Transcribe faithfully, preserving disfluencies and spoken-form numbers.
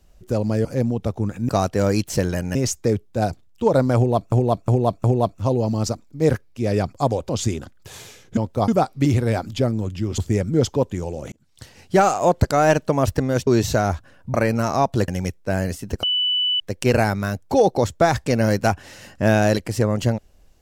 Telma ei muuta kuin negaatio itsellenne. Nesteyttää tuoremehulla hulla, hulla, hulla, haluamaansa merkkiä ja avot on siinä, jonka hyvä vihreä Jungle Juice vie myös kotioloihin. Ja ottakaa ehdottomasti myös luisää barina Apple nimittäin sitten keräämään kookospähkinöitä, eli siellä on Jungle